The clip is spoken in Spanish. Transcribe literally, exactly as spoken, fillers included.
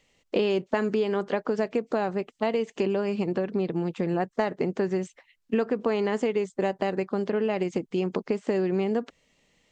Eh, también otra cosa que puede afectar es que lo dejen dormir mucho en la tarde. Entonces, lo que pueden hacer es tratar de controlar ese tiempo que esté durmiendo